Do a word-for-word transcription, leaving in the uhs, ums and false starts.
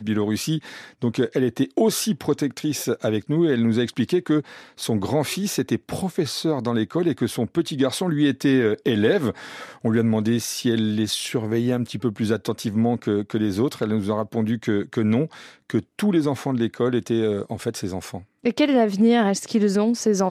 Biélorussie. Donc elle était aussi protectrice avec nous et elle nous a expliqué que son grand-fils était professeur dans l'école et que son petit garçon lui était élève. On lui a demandé si elle les surveillait un petit peu plus attentivement que, que les autres. Elle nous a répondu que, que non, que tous les enfants de l'école étaient euh, en fait ses enfants. Et quel avenir est-ce qu'ils ont, ces enfants ?